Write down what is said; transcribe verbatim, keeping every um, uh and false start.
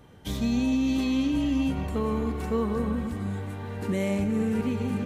人と巡り